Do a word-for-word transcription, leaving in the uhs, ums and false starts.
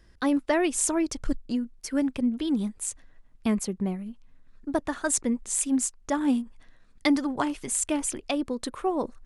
"I am very sorry to put you to inconvenience," answered Mary, "but the husband seems dying, and the wife is scarcely able to crawl."